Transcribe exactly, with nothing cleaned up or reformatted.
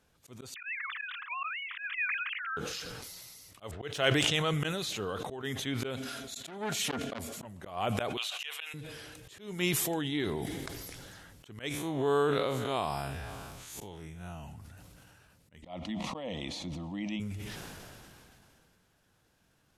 for the church, of which I became a minister according to the stewardship of, from God that was given to me for you, to make the word of God fully known. May God be praised through the reading